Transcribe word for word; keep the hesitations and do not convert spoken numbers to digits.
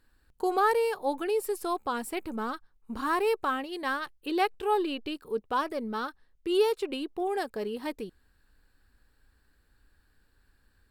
કુમારે ઓગણીસસો પાંસઠમાં ભારે પાણીના ઇલેક્ટ્રોલિટીક ઉત્પાદનમાં પીએચડી પૂર્ણ કરી હતી.